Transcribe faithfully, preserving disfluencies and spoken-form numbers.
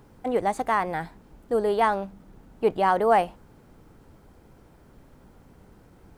มันหยุดราชการนะรู้หรือยังหยุดยาวด้วย